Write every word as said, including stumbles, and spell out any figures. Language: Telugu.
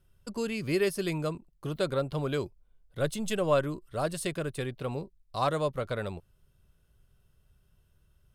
కందుకూరి వీరేశలింగం కృత గ్రంథములు రచించినవారు రాజశేఖర చరిత్రము ఆరవ ప్రకరణము.